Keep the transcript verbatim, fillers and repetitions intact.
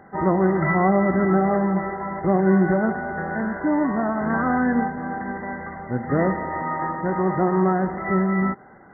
blowing harder now, blowing dust into my eyes. The dust settles on my skin.